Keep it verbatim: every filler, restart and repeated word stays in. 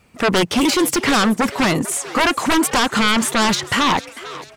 for vacations to come with Quince. Go to quince dot com slash pack